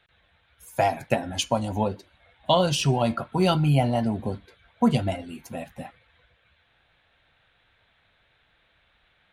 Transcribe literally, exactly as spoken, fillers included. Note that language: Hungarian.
Fertelmes panya volt, alsó ajka olyan mélyen lelógott, hogy a mellét verte.